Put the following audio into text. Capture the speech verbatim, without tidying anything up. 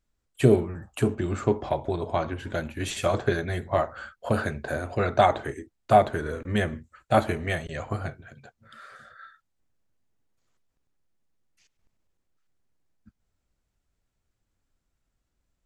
就就比如说跑步的话，就是感觉小腿的那块儿会很疼，或者大腿大腿的面大腿面也会很疼的。